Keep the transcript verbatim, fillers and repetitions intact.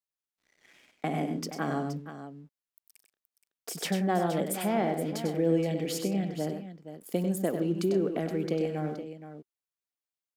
And um, um, to turn that on its head and to really understand that things that we do every day in our